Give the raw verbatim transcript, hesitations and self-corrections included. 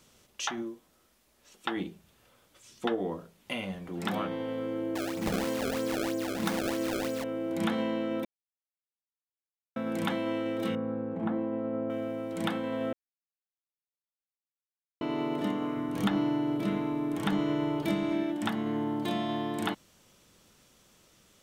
two, three, four, and one.